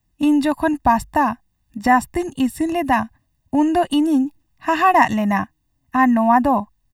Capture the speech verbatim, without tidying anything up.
ᱤᱧ ᱡᱚᱠᱷᱚᱱ ᱯᱟᱥᱛᱟ ᱡᱟᱹᱥᱛᱤᱧ ᱤᱥᱤᱱ ᱞᱮᱫᱟ ᱩᱱᱫᱚ ᱤᱧᱤᱧ ᱦᱟᱦᱟᱲᱟᱜ ᱞᱮᱱᱟ ᱟᱨ ᱱᱚᱶᱟ ᱫᱚ